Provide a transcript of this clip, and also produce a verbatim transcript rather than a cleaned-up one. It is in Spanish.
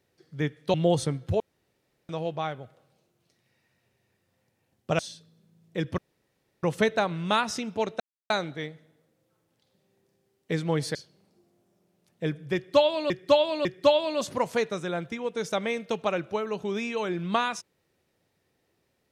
the most important in the whole Bible. Para el profeta más importante es Moisés. El, de, todos los, de, todos los, de todos los profetas del Antiguo Testamento para el pueblo judío, el más